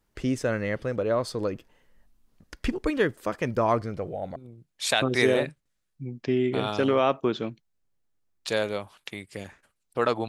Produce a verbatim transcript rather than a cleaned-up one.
peace on an airplane, but I also like people bring their fucking dogs into Walmart. शातिर है। ठीक है, चलो आप पूछो। चलो ठीक है, थोड़ा घूम